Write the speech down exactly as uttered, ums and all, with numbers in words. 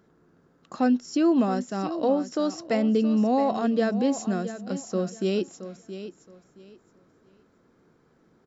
Consumers are also spending more on their business associates.